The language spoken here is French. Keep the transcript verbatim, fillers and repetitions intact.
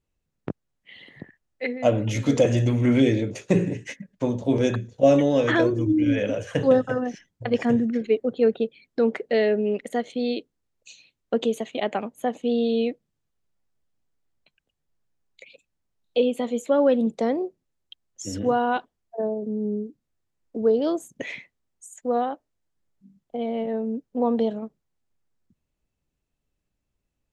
Ah, mais du coup, Euh, t'as dit W. Faut me trouver trois noms avec Ah un W, oui! là. Ouais, ouais, ouais. Avec un W. Ok, ok. Donc, euh, ça fait... Ok, ça fait... Attends. Ça fait... Et ça fait soit Wellington, Mhm. soit euh, Wales, soit euh, Wambérin.